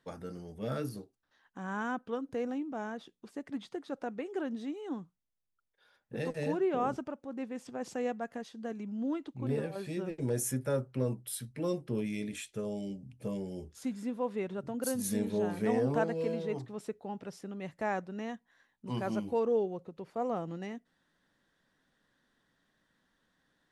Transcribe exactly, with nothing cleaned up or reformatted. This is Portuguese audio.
guardando no vaso. Ah, plantei lá embaixo. Você acredita que já está bem grandinho? Eu tô É, é, pô. curiosa para poder ver se vai sair abacaxi dali. Muito Minha curiosa. filha, mas se tá plant, se plantou e eles estão tão Se desenvolveram, já estão se grandinhos já. Não, não tá daquele jeito que desenvolvendo, você compra assim no mercado, né? No caso, a uhum. coroa que eu tô falando, né?